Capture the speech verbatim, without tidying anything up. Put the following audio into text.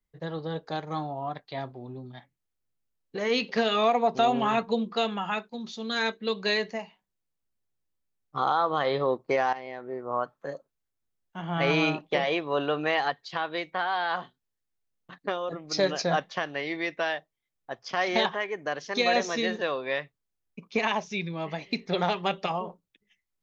इधर उधर कर रहा हूँ, और क्या बोलूं मैं। लाइक और बताओ, हम्म। महाकुंभ का, महाकुंभ सुना है आप लोग गए थे? हाँ भाई, होके आए हैं अभी बहुत। हाँ भाई हाँ, तो क्या ही बोलूं मैं, अच्छा भी था और अच्छा न- अच्छा। अच्छा नहीं भी था। अच्छा ये क्या था कि दर्शन क्या बड़े मजे सीन, से हो गए। क्या सीन हुआ भाई, थोड़ा बताओ।